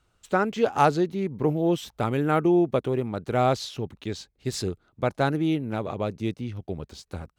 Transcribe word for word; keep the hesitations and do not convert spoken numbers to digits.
ہندوستانچہِ آزٲدی برٛونٛہہ اوس تامل ناڈو بطور مدراس صوبہ کِس حصہٕ برطانوی نوآبادیاتی حکومتس تحت۔